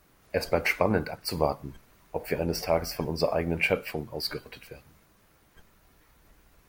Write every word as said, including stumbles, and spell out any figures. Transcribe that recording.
Es bleibt spannend abzuwarten, ob wir eines Tages von unserer eigenen Schöpfung ausgerottet werden.